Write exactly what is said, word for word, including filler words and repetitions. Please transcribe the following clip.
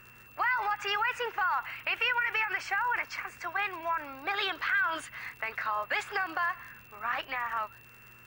Well, what are you waiting for? If you want to be on the show and a chance to win one million pounds, then call this number right now.